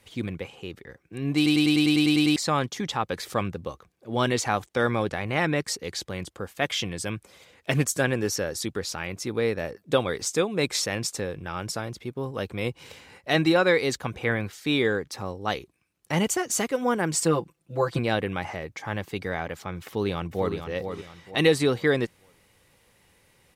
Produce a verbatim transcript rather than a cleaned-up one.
human behavior. They saw on two topics from the book. One is how thermodynamics explains perfectionism, and it's done in this uh, super sciencey way that, don't worry, it still makes sense to non-science people like me. And the other is comparing fear to light. And it's that second one I'm still working out in my head, trying to figure out if I'm fully on board fully with on it. Board, on board. And as you'll hear in the